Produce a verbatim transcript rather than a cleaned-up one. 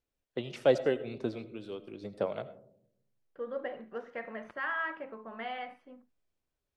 A gente faz perguntas uns para os outros, então, né? Tudo bem. Você quer começar? Quer que eu comece?